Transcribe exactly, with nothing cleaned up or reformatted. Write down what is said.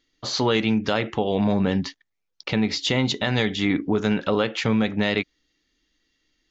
oscillating dipole moment can exchange energy with an electromagnetic